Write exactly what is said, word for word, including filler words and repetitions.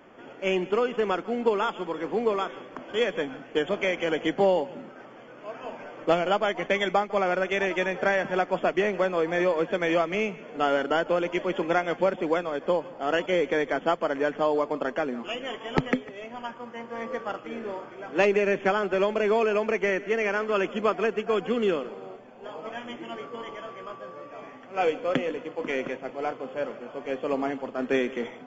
Entró y se marcó un golazo, porque fue un golazo. Sí, este, pienso que, que el equipo, la verdad, para el que esté en el banco, la verdad quiere, quiere entrar y hacer las cosas bien. Bueno, hoy, me dio, hoy se me dio a mí, la verdad todo el equipo hizo un gran esfuerzo y bueno, esto ahora hay que, que descansar para el día del sábado jugar contra el Cali, ¿no? Leiner, ¿qué es lo que te deja más contento de este partido? Leiner Escalante, el hombre gol, el hombre que tiene ganando al equipo Atlético Junior. No, finalmente una victoria que es lo que más necesitaba. La victoria y el equipo que, que sacó el arco cero, pienso que eso es lo más importante que